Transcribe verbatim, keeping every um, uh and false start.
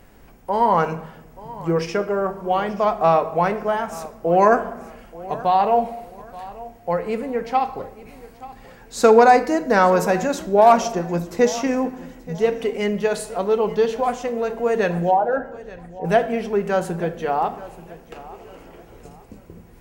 on your sugar wine, uh, wine glass or a bottle or even your chocolate. So what I did now is I just washed it with tissue, dipped in just a little dishwashing liquid and water. And that usually does a good job.